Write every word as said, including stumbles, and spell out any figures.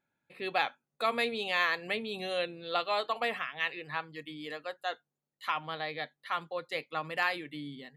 คือแบบก็ไม่มีงานไม่มีเงินแล้วก็ต้องไปหางานอื่นทำอยู่ดีแล้วก็จะทำอะไรกับทำพรอเจกต์เราไม่ได้อยู่ดีอะ